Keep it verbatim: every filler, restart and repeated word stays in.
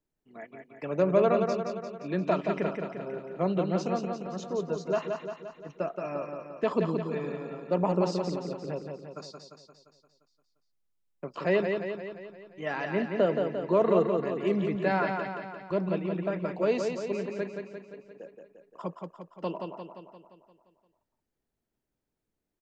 يعني جمدان فالورانت اللي انت على فكره راندوم مثلا ماسكه ده سلاح، انت آه، تاخد آه، ضربه واحده بس في الهدف بس. انت متخيل؟ يعني انت مجرد ما الايم بتاعك مجرد ما الايم بتاعك بقى كويس، كل اللي محتاج خب خب خب طلق.